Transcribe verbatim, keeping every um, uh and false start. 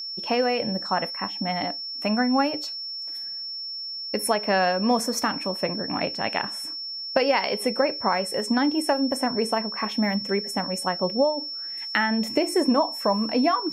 K weight and the Cardiff Cashmere fingering weight. It's like a more substantial fingering weight, I guess. But yeah, it's a great price. It's ninety-seven percent recycled cashmere and three percent recycled wool. And this is not from a yarn